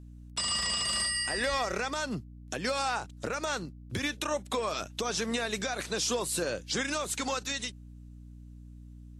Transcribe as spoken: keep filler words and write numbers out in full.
Алло, Роман! Алло, Роман, бери трубку! Тоже мне олигарх нашелся. Жириновскому ответить.